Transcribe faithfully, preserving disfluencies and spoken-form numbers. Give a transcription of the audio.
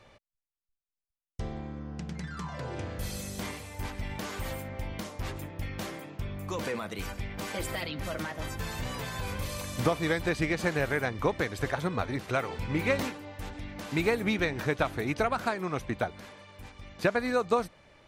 COPE Madrid. Estar informado. doce y veinte sigues en Herrera en COPE, en este caso en Madrid, claro. Miguel, Miguel vive en Getafe y trabaja en un hospital. Se ha pedido dos